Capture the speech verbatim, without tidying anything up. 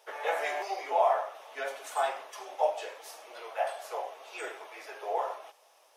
Every room you are, you have to find two objects in the bed. So here it would be the door.